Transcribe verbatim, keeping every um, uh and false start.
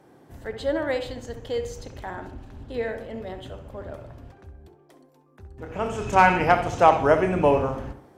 for generations of kids to come here in Rancho Cordova. There comes a time you have to stop revving the motor